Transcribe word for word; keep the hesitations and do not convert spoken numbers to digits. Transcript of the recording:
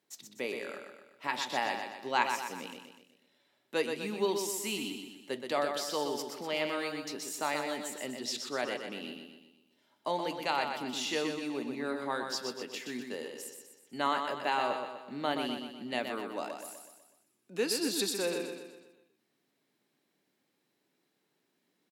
bear. Hashtag blasphemy. But you will see the dark souls clamoring to silence and discredit me. Only God can show you in your hearts what the truth is. Not about money never was. This is just a...